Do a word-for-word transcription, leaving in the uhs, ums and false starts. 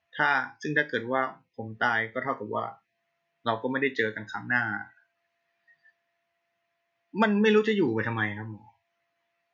ถ้าซึ่งถ้าเกิดว่าผมตายก็เท่ากับว่าเราก็ไม่ได้เจอกันครั้งหน้ามันไม่รู้จะอยู่ไปทำไมครับหมอ